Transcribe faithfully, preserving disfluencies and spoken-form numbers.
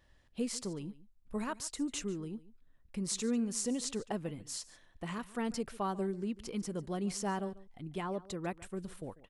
Hastily, perhaps too truly, construing the sinister evidence, the half-frantic father leaped into the bloody saddle and galloped direct for the fort.